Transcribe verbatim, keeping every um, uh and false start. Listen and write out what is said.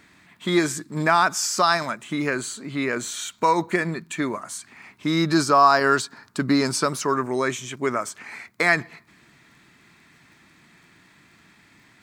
He is not silent. He has, he has spoken to us. He desires to be in some sort of relationship with us. And